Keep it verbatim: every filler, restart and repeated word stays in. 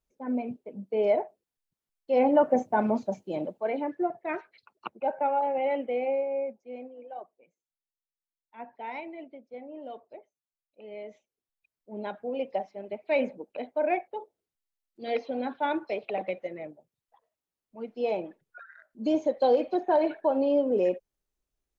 ver qué es lo que estamos haciendo. Por ejemplo, acá, yo acabo de ver el de Jenny López. Acá en el de Jenny López es una publicación de Facebook, ¿es correcto? No es una fanpage la que tenemos. Muy bien. Dice, todito está disponible.